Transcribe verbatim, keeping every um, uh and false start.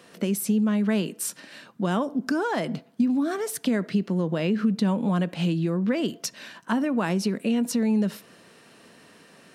They see my rates. Well, good. You want to scare people away who don't want to pay your rate. Otherwise, you're answering the